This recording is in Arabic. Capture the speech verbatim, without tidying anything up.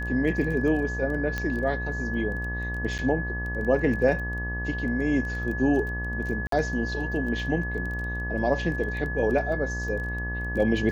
كميه الهدوء والسلام النفسي اللي الواحد حاسس بيهم مش ممكن. الراجل ده في كميه هدوء بتنعكس من صوته مش ممكن. انا ما اعرفش انت بتحبه او لا، بس لو مش